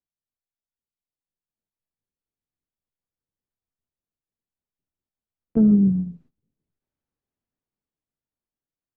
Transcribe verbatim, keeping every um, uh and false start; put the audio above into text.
うん。